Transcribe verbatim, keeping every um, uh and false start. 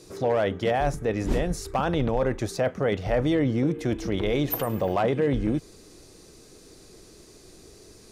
fluoride gas that is then spun in order to separate heavier U two three H from the lighter U.